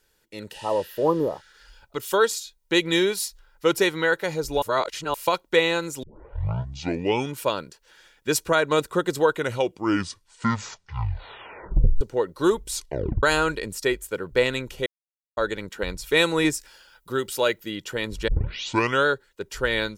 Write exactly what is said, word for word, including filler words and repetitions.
in California. But first, big news. Vote Save America has launched a Fuck Bans Loan Fund. This Pride Month, Crooked's working to help raise fifty support groups around in states that are banning care targeting trans families. Groups like the Transgender Center, the Trans